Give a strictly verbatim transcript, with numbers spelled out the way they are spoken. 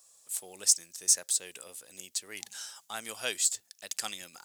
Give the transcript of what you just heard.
for listening to this episode of A Need to Read. I'm your host, Ed Cunningham,